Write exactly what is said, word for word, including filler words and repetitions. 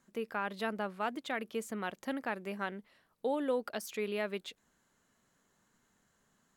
ਅਤੇ ਕਾਰਜਾਂ ਦਾ ਵੱਧ ਚੜ੍ਹ ਕੇ ਸਮਰਥਨ ਕਰਦੇ ਹਨ, ਉਹ ਲੋਕ ਆਸਟ੍ਰੇਲੀਆ ਵਿੱਚ